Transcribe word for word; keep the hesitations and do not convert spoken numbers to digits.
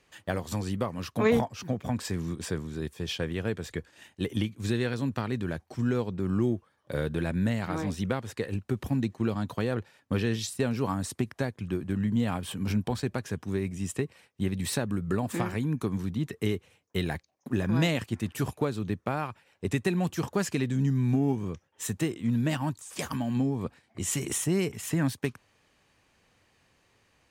Et alors Zanzibar, moi je comprends, oui. je comprends que c'est vous, ça vous ait fait chavirer parce que les, les, vous avez raison de parler de la couleur de l'eau euh, de la mer à oui. Zanzibar parce qu'elle peut prendre des couleurs incroyables. Moi j'ai assisté un jour à un spectacle de, de lumière, je ne pensais pas que ça pouvait exister. Il y avait du sable blanc, farine mmh. comme vous dites, et, et la, la ouais. mer qui était turquoise au départ était tellement turquoise qu'elle est devenue mauve. C'était une mer entièrement mauve et c'est, c'est, c'est un spectacle.